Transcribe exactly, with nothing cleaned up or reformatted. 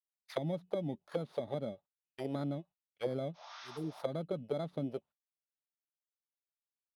ସମସ୍ତ ମୁଖ୍ୟ ସହର ବିମାନ, ରେଳ ଏବଂ ସଡ଼କ ଦ୍ୱାରା ସଂଯୁକ୍ତ।